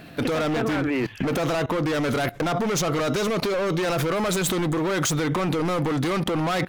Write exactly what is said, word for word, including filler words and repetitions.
Ε, τώρα με, την, με τα δρακόντια μέτρα. Να πούμε στους ακροατές μας ότι, ότι αναφερόμαστε στον Υπουργό Εξωτερικών των ΗΠΑ, τον Μάικ